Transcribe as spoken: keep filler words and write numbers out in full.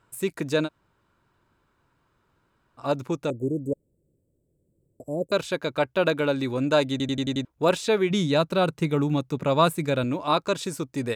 ಸಿಖ್ ಜನ ಅದ್ಭುತ ಗುರುದ್ವಾ ಆಕರ್ಷಕ ಕಟ್ಟಡಗಳಲ್ಲಿ ಒಂದಾಗಿ ವರ್ಷವಿಡೀ ಯಾತ್ರಾರ್ಥಿಗಳು ಮತ್ತು ಪ್ರವಾಸಿಗರನ್ನು ಆಕರ್ಷಿಸುತ್ತಿದೆ.